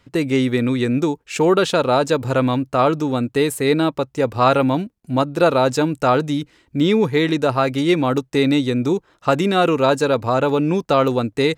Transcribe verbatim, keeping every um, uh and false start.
ತೆಗೆಯುವೆನು ಎಂದು ಷೋಡಶ ರಾಜಭರಮಂ ತಾಳ್ದುವಂತೆ ಸೇನಾಪತ್ಯಭಾರಮಂ ಮದ್ರರಾಜಂ ತಾಳ್ದಿ ನೀವು ಹೇಳಿದ ಹಾಗೆಯೇ ಮಾಡುತ್ತೇನೆ ಎಂದು ಹದಿನಾರು ರಾಜರ ಭಾರವನ್ನೂ ತಾಳುವಂತೆ